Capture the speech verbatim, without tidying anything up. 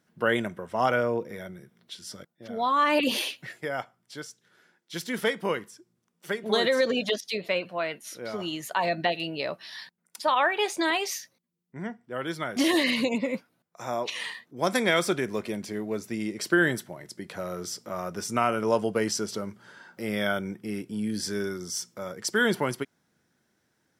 brain and bravado, and it's just like, yeah. Why? Yeah, just just do fate points. Fate points. Literally just do fate points, yeah. Please. I am begging you. So the art is nice. Mm-hmm. The art is nice. uh, one thing I also did look into was the experience points, because uh, this is not a level-based system, and it uses uh, experience points, but